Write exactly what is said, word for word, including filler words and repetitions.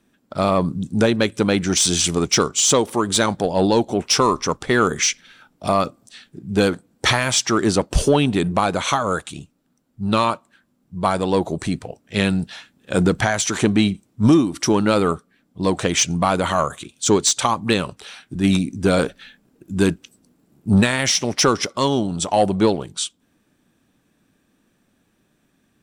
Um, they make the major decisions for the church. So, for example, a local church or parish, uh, the pastor is appointed by the hierarchy, not by the local people. And uh, the pastor can be moved to another location by the hierarchy. So it's top down. The, the, the national church owns all the buildings.